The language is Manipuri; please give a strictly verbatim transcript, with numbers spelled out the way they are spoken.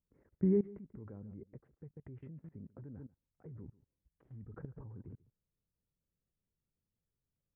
ꯄꯤ ꯑꯩꯆ ꯗꯤ ꯄ꯭ꯔꯣꯒ꯭ꯔꯥꯝꯒꯤ ꯑꯦꯛꯁꯄꯦꯛꯇꯦꯁꯟꯁꯤꯡ ꯑꯗꯨꯅ ꯑꯩꯕꯨ ꯀꯤꯕ ꯈꯔ ꯐꯥꯎꯍꯜꯂꯤ꯫